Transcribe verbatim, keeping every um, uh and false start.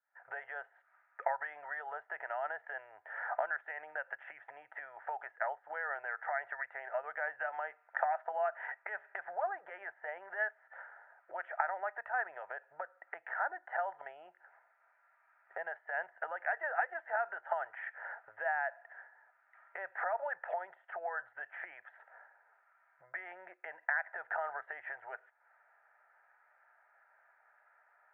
They just are being realistic and honest and understanding that the Chiefs need to focus elsewhere and they're trying to retain other guys that might cost a lot. If if Willie Gay is saying this, which I don't like the timing of it, but it kind of tells me, in a sense, like I just I just have this hunch that it probably points towards the Chiefs being in active conversations with